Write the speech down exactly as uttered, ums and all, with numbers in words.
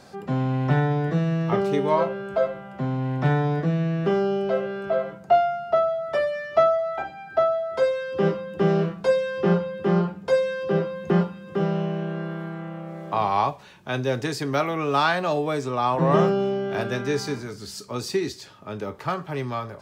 Aktiver. Up. And then this melody line always louder. And then this is assist and accompaniment